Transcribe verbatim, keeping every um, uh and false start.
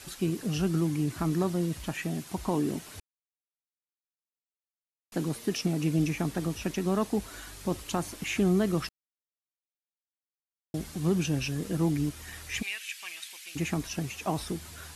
polskiej żeglugi handlowej w czasie pokoju. dwudziestego stycznia tysiąc dziewięćset dziewięćdziesiątego trzeciego roku podczas silnego sztormu wybrzeży Rugi śmierć poniosło pięćdziesiąt sześć osób.